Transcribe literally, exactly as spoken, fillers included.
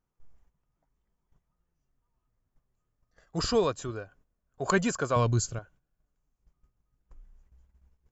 ушел отсюда, уходи сказала быстро